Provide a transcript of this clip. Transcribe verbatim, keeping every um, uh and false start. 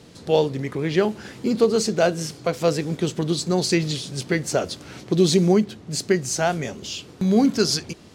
polo de microrregião e em todas as cidades para fazer com que os produtos não sejam desperdiçados. Produzir muito, desperdiçar menos. Muitas